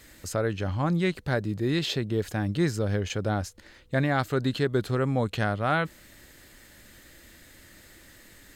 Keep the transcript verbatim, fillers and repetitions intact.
سر جهان یک پدیده شگفت‌انگیز ظاهر شده است، یعنی افرادی که به طور مکرر